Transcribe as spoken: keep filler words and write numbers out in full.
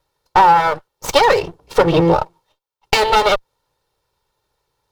uh, scary for people. Mm-hmm. And then it